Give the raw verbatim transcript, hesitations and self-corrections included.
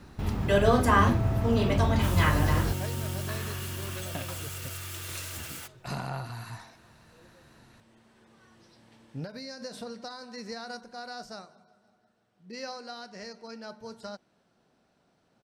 โดโดจ๊ะพรุ่งนี้ไม่ต้องมาทำงานแล้วนะनबियां दे सुल्तान दी ज़ियारत कर आसा बी औलाद है कोई ना पूछा